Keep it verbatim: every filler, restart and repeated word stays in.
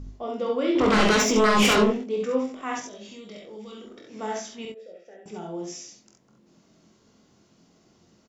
On the way to my destination, they drove past a hill that overlooked vast fields of sunflowers.